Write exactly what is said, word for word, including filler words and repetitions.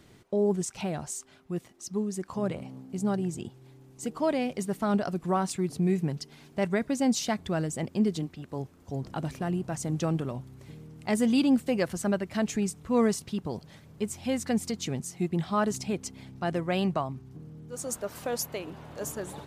all this chaos with Sbu Zikode is not easy. Zikode is the founder of a grassroots movement that represents shack dwellers and indigent people called Abahlali Basenjondolo. As a leading figure for some of the country's poorest people, it's his constituents who've been hardest hit by the rain bomb. This is the first thing. This is